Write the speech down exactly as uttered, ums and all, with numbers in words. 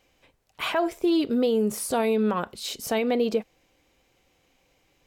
Healthy means so much, so many different